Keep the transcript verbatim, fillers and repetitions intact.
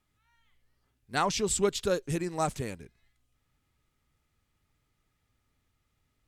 Now she'll switch to hitting left-handed.